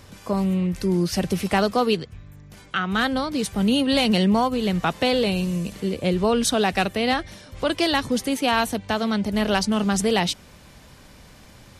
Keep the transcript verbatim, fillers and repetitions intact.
con tu certificado COVID a mano, disponible en el móvil, en papel, en el bolso, la cartera, porque la justicia ha aceptado mantener las normas de la